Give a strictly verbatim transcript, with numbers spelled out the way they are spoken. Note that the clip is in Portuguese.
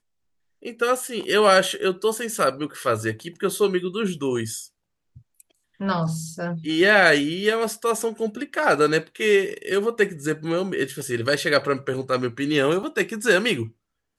Então, assim, eu acho, eu tô sem saber o que fazer aqui, porque eu sou amigo dos dois. Nossa. E aí é uma situação complicada, né? Porque eu vou ter que dizer pro meu amigo, tipo assim, ele vai chegar pra me perguntar a minha opinião, eu vou ter que dizer, amigo.